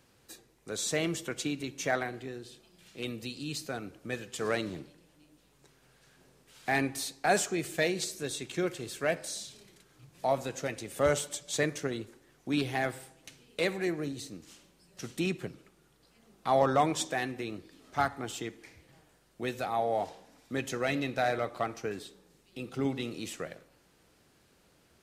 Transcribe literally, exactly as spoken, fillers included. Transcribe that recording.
the same strategic challenges in the Eastern Mediterranean. And as we face the security threats of the twenty-first century, we have every reason to deepen our long-standing partnership with our Mediterranean dialogue countries, including Israel.